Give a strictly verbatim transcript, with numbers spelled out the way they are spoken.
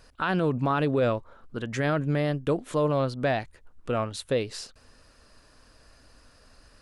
I knowed mighty well that a drowned man don't float on his back, but on his face.